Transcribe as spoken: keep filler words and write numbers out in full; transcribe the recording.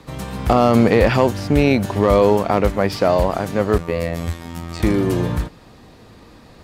Um, it helps me grow out of my shell. I've never been to